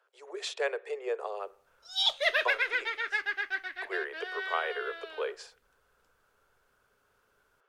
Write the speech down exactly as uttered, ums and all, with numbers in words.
You wished an opinion on... on these? Queried the proprietor of the place.